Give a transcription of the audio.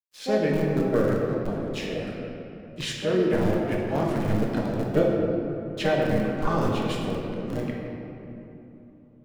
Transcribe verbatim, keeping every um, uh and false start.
Setting the bird upon a chair, he scurried out and offered him a cup of milk, chattering apologies for the delay.